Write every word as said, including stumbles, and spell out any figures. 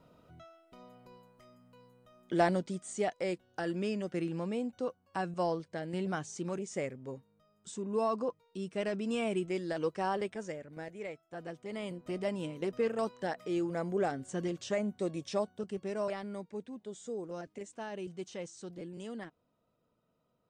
La notizia è, almeno per il momento, avvolta nel massimo riserbo. Sul luogo, i carabinieri della locale caserma diretta dal tenente Daniele Perrotta e un'ambulanza del centodiciotto che però hanno potuto solo attestare il decesso del neonato.